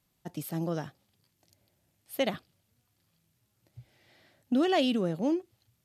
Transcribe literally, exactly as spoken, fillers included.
bat izango da. Zera? Duela hiru egun,